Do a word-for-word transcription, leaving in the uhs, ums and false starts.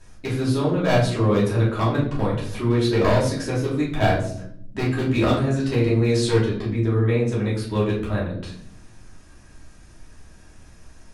If the zone of asteroids had a common point through which they all successively passed, they could be unhesitatingly asserted to be the remains of an exploded planet.